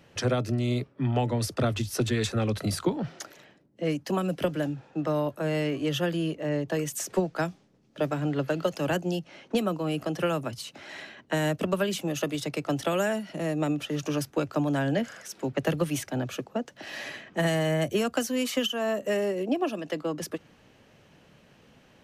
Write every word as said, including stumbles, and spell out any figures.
Czy radni mogą sprawdzić, co dzieje się na lotnisku? Tu mamy problem, bo jeżeli to jest spółka prawa handlowego, to radni nie mogą jej kontrolować. Próbowaliśmy już robić takie kontrole. Mamy przecież dużo spółek komunalnych, spółkę targowiska na przykład. I okazuje się, że nie możemy tego bezpośrednio